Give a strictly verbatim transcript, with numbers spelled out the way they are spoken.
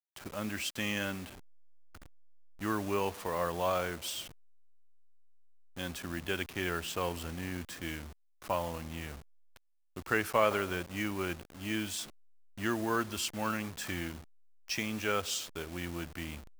to understand your will for our lives and to rededicate ourselves anew to following you. We pray, Father, that you would use your word this morning to change us, that we would be